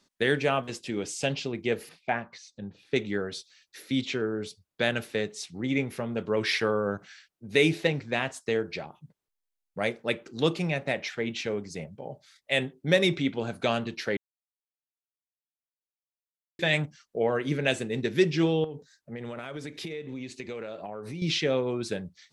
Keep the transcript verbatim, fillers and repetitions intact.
Their job is to essentially give facts and figures, features, benefits, reading from the brochure. They think that's their job, right? Like looking at that trade show example, and many people have gone to trade thing, or even as an individual. I mean, when I was a kid, we used to go to R V shows and